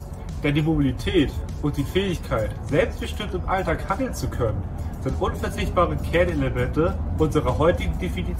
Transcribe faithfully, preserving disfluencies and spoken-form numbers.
Denn die Mobilität und die Fähigkeit, selbstbestimmt im Alltag handeln zu können, sind unverzichtbare Kernelemente unserer heutigen Definition.